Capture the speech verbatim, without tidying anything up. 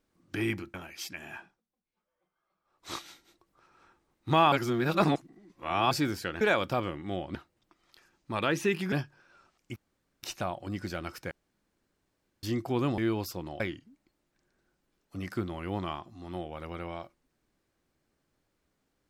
ベイブないしね。まあ皆さんもらしいですよね。ぐらいは多分もうね、まあ来世紀ぐらい生きたお肉じゃなくて人工でも栄養素のないお肉のようなものを我々は